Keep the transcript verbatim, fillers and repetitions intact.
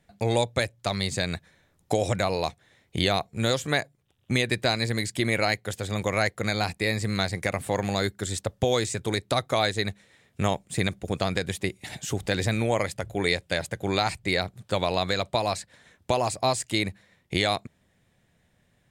lopettamisen kohdalla. Ja no jos me mietitään esimerkiksi Kimi Räikköstä silloin, kun Räikkönen lähti ensimmäisen kerran Formula ykkösistä pois ja tuli takaisin. No siinä puhutaan tietysti suhteellisen nuoresta kuljettajasta, kun lähti ja tavallaan vielä palasi, palasi askiin. Ja